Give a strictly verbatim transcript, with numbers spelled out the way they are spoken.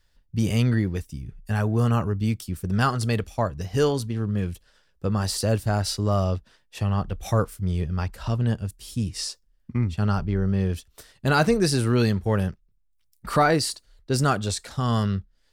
be angry with you, and I will not rebuke you. For the mountains may depart, the hills be removed, but my steadfast love shall not depart from you, and my covenant of peace mm. shall not be removed. And I think this is really important. Christ does not just come